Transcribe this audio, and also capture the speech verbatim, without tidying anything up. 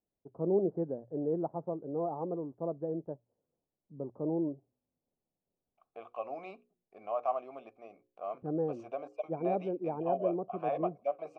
قانوني كده ان ايه اللي حصل، ان هو عملوا الطلب ده امتى بالقانون؟ القانوني ان هو اتعمل يوم الاثنين، تمام؟ تمام. بس ده مش ذنب يعني النادي قبل يعني قبل الماتش بأفهمك، ده مش